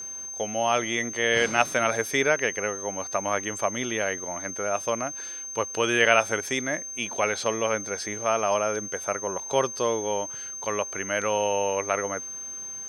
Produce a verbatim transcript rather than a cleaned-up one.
como alguien que nace en Algeciras, que creo que como estamos aquí en familia y con gente de la zona, pues puede llegar a hacer cine, y cuáles son los entresijos a la hora de empezar con los cortos o con los primeros largometrajes.